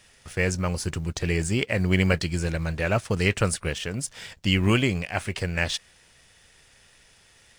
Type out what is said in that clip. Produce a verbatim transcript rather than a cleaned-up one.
Affairs Mangosuthu Buthelezi and Winnie Madikizela Mandela for their transgressions. The ruling African National